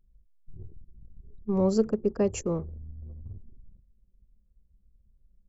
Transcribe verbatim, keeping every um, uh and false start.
музыка пикачу